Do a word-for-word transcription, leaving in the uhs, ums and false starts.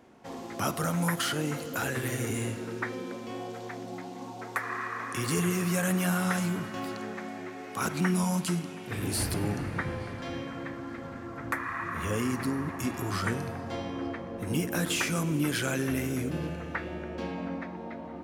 По промокшей аллее, и деревья роняют под ноги листу. Я иду и уже ни о чем не жалею.